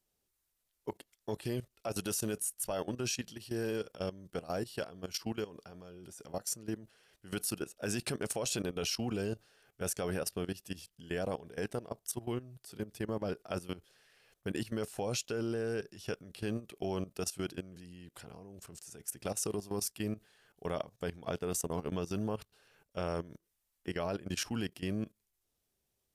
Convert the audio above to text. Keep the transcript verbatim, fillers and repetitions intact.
Ok- Okay, also das sind jetzt zwei unterschiedliche ähm, Bereiche, einmal Schule und einmal das Erwachsenenleben. Wie würdest du das? Also ich könnte mir vorstellen, in der Schule wäre es, glaube ich, erstmal wichtig, Lehrer und Eltern abzuholen zu dem Thema, weil, also wenn ich mir vorstelle, ich hätte ein Kind und das wird irgendwie, keine Ahnung, fünfte, sechste Klasse oder sowas gehen, oder ab welchem Alter das dann auch immer Sinn macht, ähm, egal, in die Schule gehen,